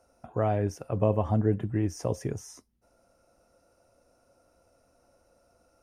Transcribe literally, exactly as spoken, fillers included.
rise above one hundred degrees Celsius.